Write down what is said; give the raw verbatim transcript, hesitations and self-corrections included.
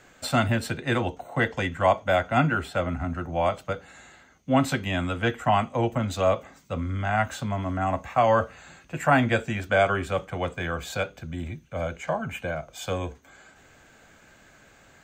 sun hits it, it'll quickly drop back under seven hundred watts. But once again, the Victron opens up the maximum amount of power to try and get these batteries up to what they are set to be uh, charged at. So